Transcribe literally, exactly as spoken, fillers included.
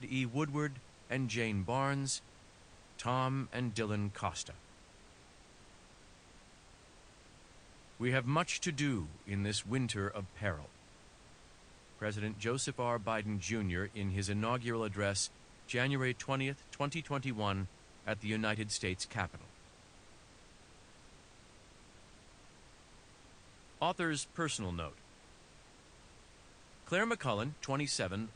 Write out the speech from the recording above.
E. Woodward and Jane Barnes, Tom and Dylan Costa. We have much to do in this winter of peril. President Joseph R. Biden, Junior in his inaugural address, January twentieth, twenty twenty-one, at the United States Capitol. Author's personal note. Claire McCullen, twenty-seven,